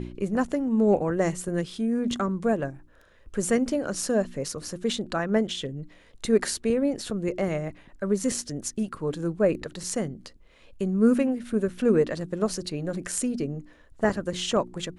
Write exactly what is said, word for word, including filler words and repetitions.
is nothing more or less than a huge umbrella, presenting a surface of sufficient dimension to experience from the air a resistance equal to the weight of descent, in moving through the fluid at a velocity not exceeding that of the shock which